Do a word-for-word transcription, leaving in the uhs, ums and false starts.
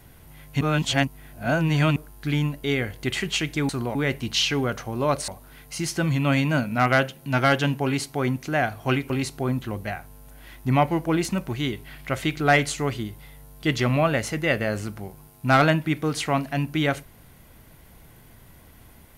Hiện trên Nihon Clean Air thì thuyết sự kêu sự lo về tiết sự về thổ lót system hino hina Nagarjan Police Point la Holy Police Point lo ba Dimapur Police na puhi traffic lights ro hi ke jamo le se de da zbu Nagaland People's Front N P F